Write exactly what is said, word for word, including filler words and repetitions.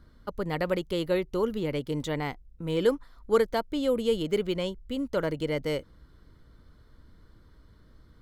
பாதுகாப்பு நடவடிக்கைகள் தோல்வியடைகின்றன, மேலும் ஒரு தப்பியோடிய எதிர்வினை பின்தொடர்கிறது.